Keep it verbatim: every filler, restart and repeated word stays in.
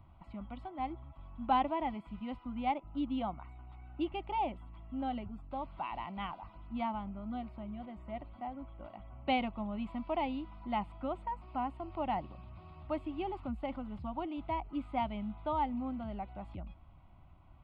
personal, Bárbara decidió estudiar idiomas. ¿Y qué crees? No le gustó para nada y abandonó el sueño de ser traductora. Pero como dicen por ahí, las cosas pasan por algo, pues siguió los consejos de su abuelita y se aventó al mundo de la actuación.